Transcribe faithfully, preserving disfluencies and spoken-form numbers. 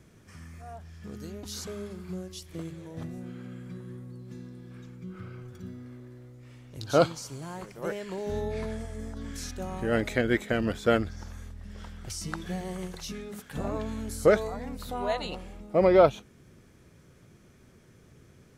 Oh, there's so much they hold. And huh. just like them old stars. You're on candid camera, son. I see that you've come what? So I'm sweaty. Oh my gosh.